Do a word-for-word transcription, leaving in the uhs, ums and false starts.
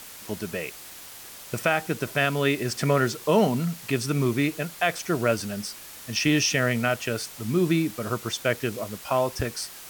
debate. The fact that the family is Timoner's own gives the movie an extra resonance, and she is sharing not just the movie, but her perspective on the politics